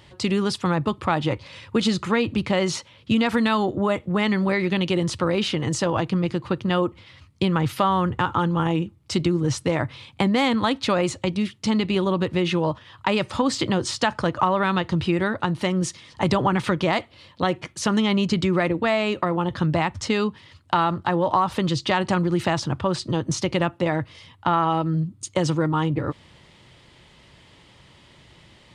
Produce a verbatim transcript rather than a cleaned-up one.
to-do list for my book project, which is great because you never know what, when and where you're going to get inspiration. And so I can make a quick note in my phone on my to-do list there. And then, like Joyce, I do tend to be a little bit visual. I have Post-it notes stuck like all around my computer on things I don't want to forget, like something I need to do right away or I want to come back to. Um, I will often just jot it down really fast on a Post-it note and stick it up there um, as a reminder.